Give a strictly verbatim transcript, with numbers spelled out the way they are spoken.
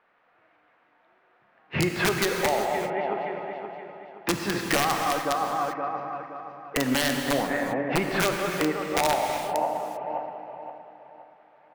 He took it all. This is God in man form. He took it all.